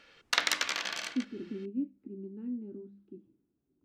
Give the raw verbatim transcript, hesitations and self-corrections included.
Супер боевик криминальный русский.